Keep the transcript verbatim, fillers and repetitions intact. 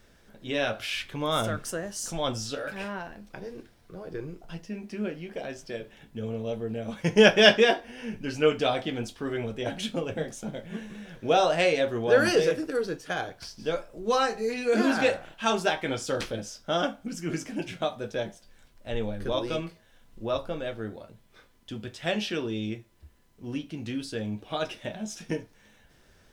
Yeah, psh, come on. Xerxes. Come on, Zerk. God. I didn't. No, I didn't. I didn't do it. You guys did. No one will ever know. yeah, yeah, yeah. There's no documents proving what the actual lyrics are. Well, hey, everyone. There is. They, I think there was a text. There, what? Yeah. Who's get, how's that going to surface? Huh? Who's, who's going to drop the text? Anyway, Could welcome, leak. welcome everyone to potentially leak-inducing podcast.